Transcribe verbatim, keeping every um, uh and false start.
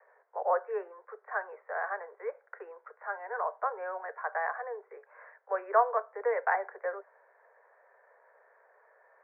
뭐 어디에 인풋창이 있어야 하는지, 그 인풋창에는 어떤 내용을 받아야 하는지, 뭐 이런 것들을 말 그대로